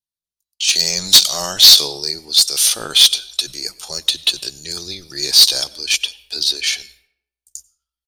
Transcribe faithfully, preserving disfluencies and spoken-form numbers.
James R. Soley was the first to be appointed to the newly re-established position.